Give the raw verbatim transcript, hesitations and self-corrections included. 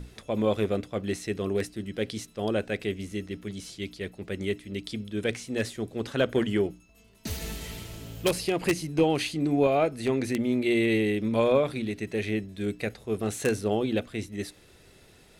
Trois morts et vingt-trois blessés dans l'ouest du Pakistan. L'attaque a visé des policiers qui accompagnaient une équipe de vaccination contre la polio. L'ancien président chinois Jiang Zemin est mort. Il était âgé de quatre-vingt-seize ans. Il a présidé